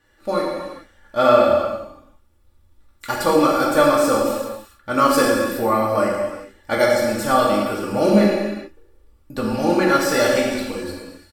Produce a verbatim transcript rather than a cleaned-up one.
point. Uh, I told my, I tell myself, I know I've said this before, I was like, I got this mentality because the moment, the moment I say I hate this place,